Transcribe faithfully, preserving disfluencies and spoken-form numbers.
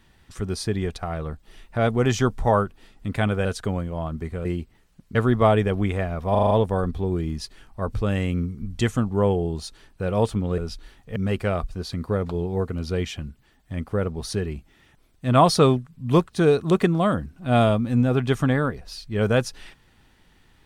for the city of Tyler? How, what is your part in kind of that's going on? Because everybody that we have, all of our employees, are playing different roles that ultimately make up this incredible organization, incredible city. And also look to look and learn um, in other different areas. You know, that's